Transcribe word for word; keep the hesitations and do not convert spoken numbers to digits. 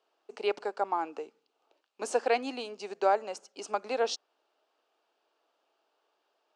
крепкой командой. Мы сохранили индивидуальность и смогли расширить